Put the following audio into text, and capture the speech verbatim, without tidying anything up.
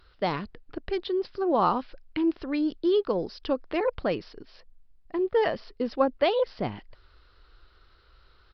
that, the pigeons flew off, and three eagles took their places. And this is what they said.